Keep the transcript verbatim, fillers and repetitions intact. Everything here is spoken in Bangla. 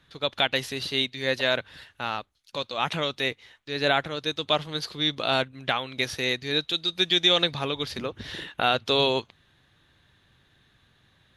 কাপ কাটাইছে সেই দুই হাজার আহ, কত আঠারোতে। দুই হাজার আঠারোতে তো পারফরমেন্স খুবই ডাউন গেছে, দুই হাজার চোদ্দতে যদিও অনেক ভালো করছিল। আহ, তো